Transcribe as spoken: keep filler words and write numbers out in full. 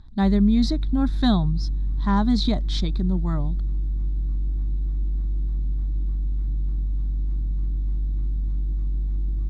Neither music nor films have as yet shaken the world.